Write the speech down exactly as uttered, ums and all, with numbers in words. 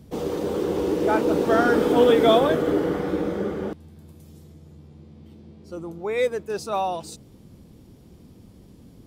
Got the Fern fully going. So the way that this all